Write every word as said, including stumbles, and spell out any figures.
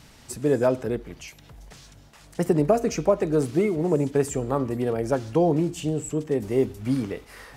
posibile de alte replici. Este din plastic și poate găzdui un număr impresionant de bile, mai exact două mii cinci sute de bile.